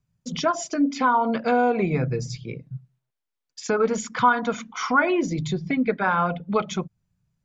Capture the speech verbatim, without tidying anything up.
just in town earlier this year. So it is kind of crazy to think about what took